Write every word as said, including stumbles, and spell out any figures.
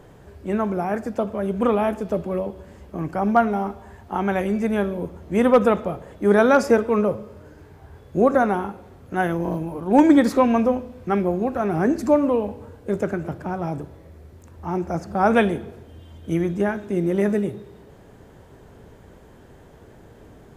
ಇನ್ನೊಬ್ಬ ಲಾಯರ್ತಿ ತಪ್ಪ ಇಬ್ಬರು ಲಾಯರ್ತಿ ತಪ್ಪುಗಳು, ಇವನು ಕಂಬಣ್ಣ, ಆಮೇಲೆ ಇಂಜಿನಿಯರು ವೀರಭದ್ರಪ್ಪ ಇವರೆಲ್ಲ ಸೇರಿಕೊಂಡು ಊಟನ ನಾವು ರೂಮಿಗೆ ಇಡಿಸ್ಕೊಂಡ್ಬಂದು ನಮ್ಗೆ ಊಟನ ಹಂಚ್ಕೊಂಡು ಇರ್ತಕ್ಕಂಥ ಕಾಲ ಅದು. ಅಂಥ ಕಾಲದಲ್ಲಿ ಈ ವಿದ್ಯಾರ್ಥಿ ನಿಲಯದಲ್ಲಿ